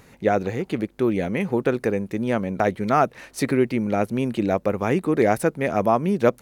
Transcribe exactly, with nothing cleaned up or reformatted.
याद रहे कि विक्टोरिया में होटल करेंतिनिया में तैनात सिक्योरिटी मुलाजमीन की लापरवाही को रियासत में अवामी रब्त